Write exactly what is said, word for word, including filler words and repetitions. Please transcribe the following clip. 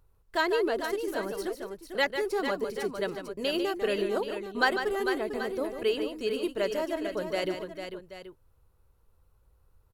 కానీ మరుసటి సంవత్సరం రత్నజ మొదటి చిత్రం నేలాపిరళిలో మరపురాని నటనతో ప్రేమ్ తిరిగి ప్రజాదరణ పొందారు.